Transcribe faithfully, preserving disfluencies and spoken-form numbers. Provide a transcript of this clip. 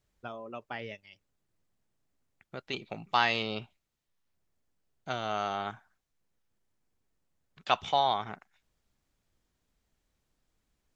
เราเราไปยังไงปกติผมไปเอ่อกับพ่อฮะ